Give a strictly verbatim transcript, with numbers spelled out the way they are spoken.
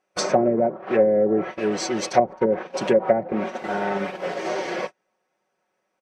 Funny that yeah, we, it, was, it was tough to, to get back, and um,